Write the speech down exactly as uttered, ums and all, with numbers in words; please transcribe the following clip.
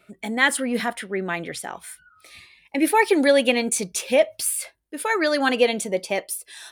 And that's where you have to remind yourself. And before I can really get into tips, before I really want to get into the tips,